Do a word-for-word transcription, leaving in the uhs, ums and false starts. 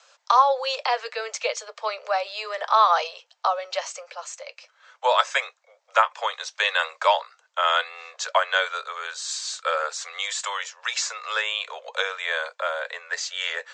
Are we ever going to get to the point where you and I are ingesting plastic? Well, I think that point has been and gone. And I know that there was uh, some news stories recently or earlier uh, in this year